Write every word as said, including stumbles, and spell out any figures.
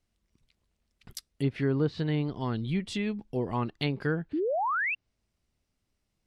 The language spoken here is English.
If you're listening on YouTube or on Anchor,